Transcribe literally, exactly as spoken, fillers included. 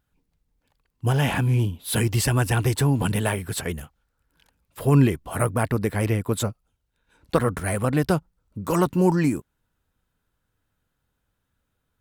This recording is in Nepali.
मलाई हामी सही दिशामा जाँदैछौँ भन्ने लागेको छैन। फोनले फरक बाटो देखाइरहेको छ तर ड्राइभरले त गलत मोड लियो।